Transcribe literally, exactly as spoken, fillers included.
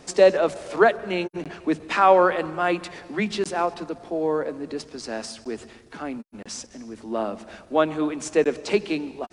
instead of threatening with power and might, reaches out to the poor and the dispossessed with kindness and with love. One who, instead of taking life,